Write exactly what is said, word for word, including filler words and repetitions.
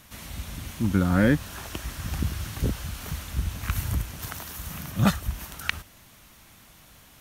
Blij.